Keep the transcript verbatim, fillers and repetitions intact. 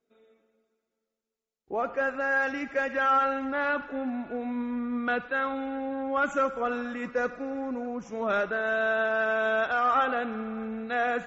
وكذلك جعلناكم أمة وسطا لتكونوا شهداء على الناس